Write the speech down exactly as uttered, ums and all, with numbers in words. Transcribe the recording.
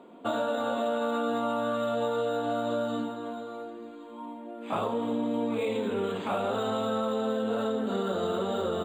حول حالنا